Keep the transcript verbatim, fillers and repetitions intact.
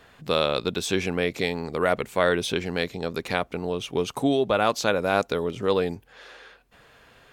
The the decision making, the rapid fire decision making of the captain was was cool, but outside of that, there was really